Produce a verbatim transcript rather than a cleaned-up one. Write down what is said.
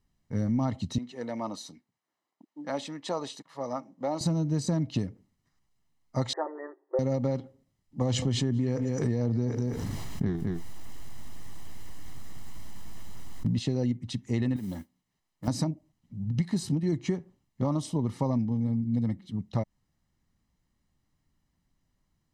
E, marketing elemanısın. Ya şimdi çalıştık falan. Ben sana desem ki akşamleyin beraber baş başa bir yerde e, bir şeyler yiyip içip eğlenelim mi? Yani sen bir kısmı diyor ki ya nasıl olur falan bu ne demek bu